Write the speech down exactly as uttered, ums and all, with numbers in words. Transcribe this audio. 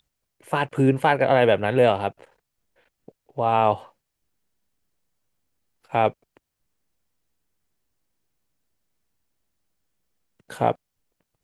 ฟาดพื้นฟาดกันอะไรแบบนั้นเลยเหรอครับว้าวครับครับ